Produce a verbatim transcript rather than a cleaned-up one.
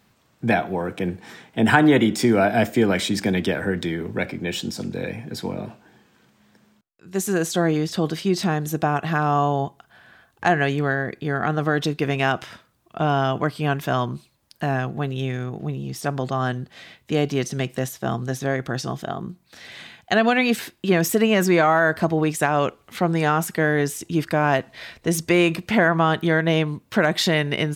that work. And and Han Yeri too, I, I feel like she's going to get her due recognition someday as well. This is a story you've told a few times about how, I don't know, you were you're on the verge of giving up uh, working on film uh, when you when you stumbled on the idea to make this film, this very personal film. And I'm wondering if, you know, sitting as we are a couple weeks out from the Oscars, you've got this big Paramount Your Name production in